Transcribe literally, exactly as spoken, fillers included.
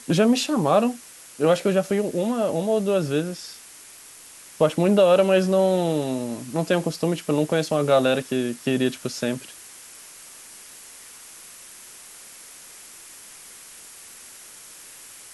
Já me chamaram. Eu acho que eu já fui uma, uma ou duas vezes. Eu acho muito da hora, mas não, não tenho costume, tipo, eu não conheço uma galera que, que iria, tipo, sempre.